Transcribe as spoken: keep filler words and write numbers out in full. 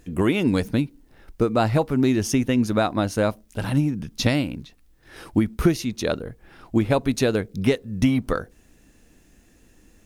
agreeing with me, but by helping me to see things about myself that I needed to change. We push each other. We help each other get deeper.